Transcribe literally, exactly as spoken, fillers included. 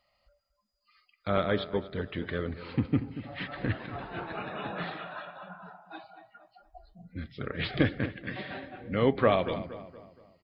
Uh, I spoke there too, Kevin. That's all right. No problem.